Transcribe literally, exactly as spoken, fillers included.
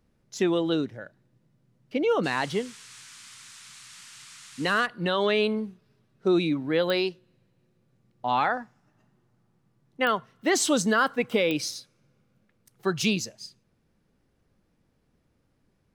to elude her. Can you imagine not knowing who you really are? Now, this was not the case for Jesus.